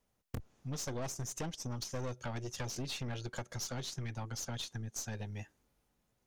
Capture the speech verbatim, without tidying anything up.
Мы согласны с тем, что нам следует проводить различия между краткосрочными и долгосрочными целями.